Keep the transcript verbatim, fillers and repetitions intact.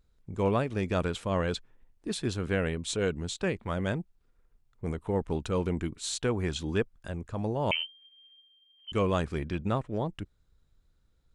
Golightly got as far as, "This is a very absurd mistake, my men," when the corporal told him to stow his lip and come along. Golightly did not want to.